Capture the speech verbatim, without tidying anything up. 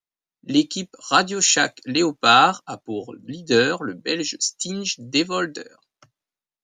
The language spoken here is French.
L'équipe RadioShack Leopard a pour leader le Belge Stijn Devolder.